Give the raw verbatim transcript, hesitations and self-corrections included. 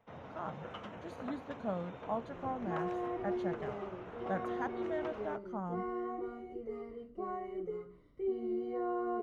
Just use the code AltarCallMax at checkout. That's happy mammoth dot com.